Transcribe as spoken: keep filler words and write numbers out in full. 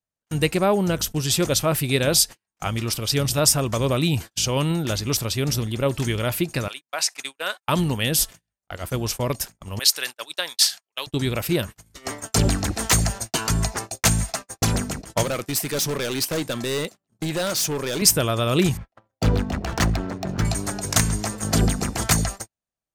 De què va una exposició que es fa a Figueres amb il·lustracions de Salvador Dalí? Són les il·lustracions d'un llibre autobiogràfic que Dalí va escriure amb només, agafeu-vos fort, amb només trenta-vuit anys, una autobiografia. Obra artística surrealista i també vida surrealista, la de Dalí.